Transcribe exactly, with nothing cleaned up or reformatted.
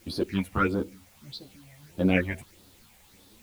Recipients present. And now you're